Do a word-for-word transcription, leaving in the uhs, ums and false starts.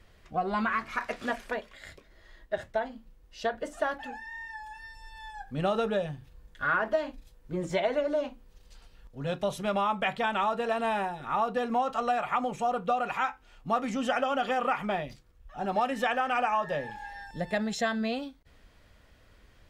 والله معك حق تنفخ. اختي شاب اساته. مين هذا بليه؟ عادل بينزعل عليه. وليه تصميم ما عم بحكي عن عادل انا؟ عادل موت الله يرحمه وصار بدار الحق وما بيجوز زعلانه غير رحمه. انا ماني زعلان على عادل. لكن مشان مين؟